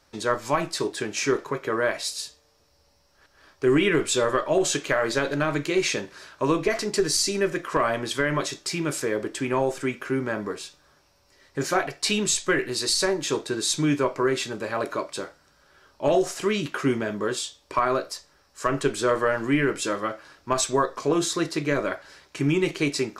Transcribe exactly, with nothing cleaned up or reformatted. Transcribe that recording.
are vital to ensure quick arrests. The rear observer also carries out the navigation, although getting to the scene of the crime is very much a team affair between all three crew members. In fact, a team spirit is essential to the smooth operation of the helicopter. All three crew members, pilot, front observer and rear observer, must work closely together, communicating